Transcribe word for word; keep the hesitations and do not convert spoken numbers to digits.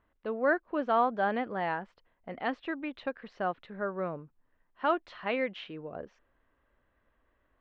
The work was all done at last, and Esther betook herself to her room. How tired she was!